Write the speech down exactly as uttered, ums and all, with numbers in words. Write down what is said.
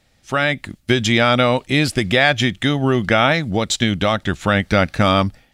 Frank Viggiano is the gadget guru guy. What's new, D R Frank dot com.